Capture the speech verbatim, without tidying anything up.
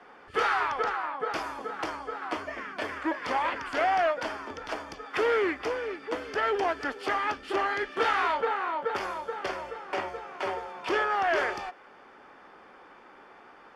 The cartel, they want the chop train down.